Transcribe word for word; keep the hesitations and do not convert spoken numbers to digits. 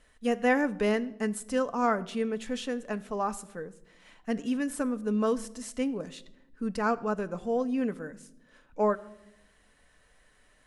Yet there have been, and still are, geometricians and philosophers, and even some of the most distinguished, who doubt whether the whole universe, or